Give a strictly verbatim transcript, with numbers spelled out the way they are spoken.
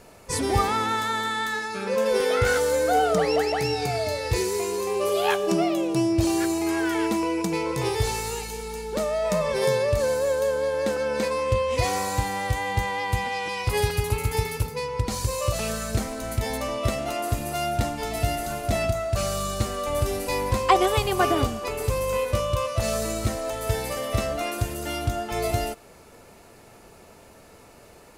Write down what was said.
Ano nga ni Madam?